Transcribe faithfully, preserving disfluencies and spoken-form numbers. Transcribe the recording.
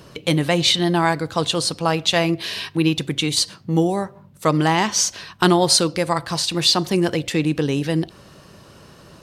innovation in our agricultural supply chain. We need to produce more from less and also give our customers something that they truly believe in.